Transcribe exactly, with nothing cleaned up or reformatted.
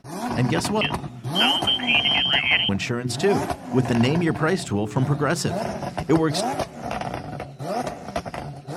And guess what? Insurance too, with the Name Your Price tool from Progressive. It works